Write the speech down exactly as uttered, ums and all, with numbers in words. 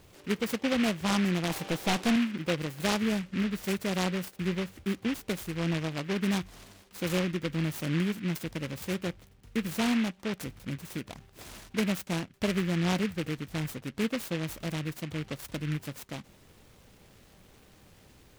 Вие се куваме вам и на вашето сакам, добро здравје, многу среќа, радост, љубов и успеси во новава година, се жели да донесе мир на секаде во светот и взаемна почит меѓу сите. Денеска, први јануари две илјади дваесет и пета, со вас Радица Бојковска-Димитровска.